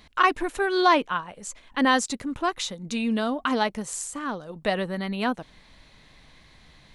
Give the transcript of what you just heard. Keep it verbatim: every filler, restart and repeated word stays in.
I prefer light eyes, and as to complexion, do you know, I like a sallow better than any other.